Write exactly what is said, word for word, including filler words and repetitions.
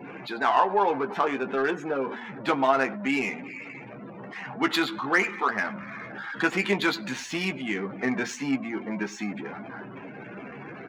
Now, our world would tell you that there is no demonic being, which is great for him, because he can just deceive you and deceive you and deceive you.